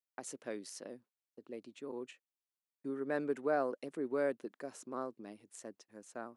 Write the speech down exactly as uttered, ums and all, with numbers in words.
"I suppose so," said Lady George, who remembered well every word that Gus Mildmay had said to herself.